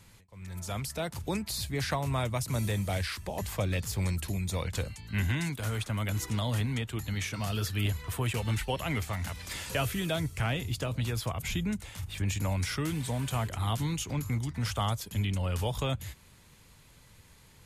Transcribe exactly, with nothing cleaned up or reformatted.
Kommenden Samstag und wir schauen mal, was man denn bei Sportverletzungen tun sollte. Mhm, da höre ich da mal ganz genau hin. Mir tut nämlich schon mal alles weh, bevor ich auch beim Sport angefangen habe. Ja, vielen Dank, Kai. Ich darf mich jetzt verabschieden. Ich wünsche Ihnen noch einen schönen Sonntagabend und einen guten Start in die neue Woche.